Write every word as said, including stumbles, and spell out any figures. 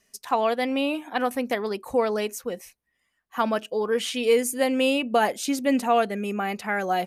taller than me. I don't think that really correlates with how much older she is than me, but she's been taller than me my entire life.